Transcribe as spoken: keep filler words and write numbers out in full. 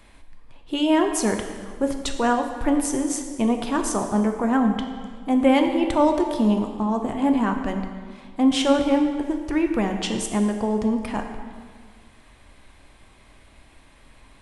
He answered, "With twelve princes in a castle underground." And then he told the king all that had happened, and showed him the three branches and the golden cup.